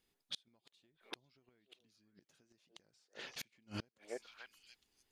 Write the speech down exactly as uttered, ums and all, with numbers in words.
Ce mortier, dangereux à utiliser mais très efficace, fut une réponse.